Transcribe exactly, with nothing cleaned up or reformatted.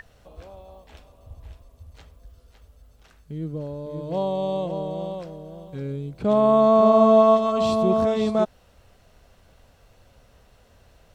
ای کاش تو خیمه